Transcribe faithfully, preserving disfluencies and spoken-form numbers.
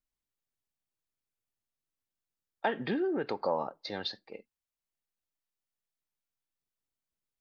あれ、ルームとかは違いましたっけ？